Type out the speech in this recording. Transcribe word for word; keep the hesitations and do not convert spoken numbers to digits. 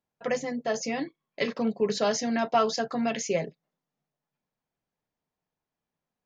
Presentación, el concurso hace una pausa comercial.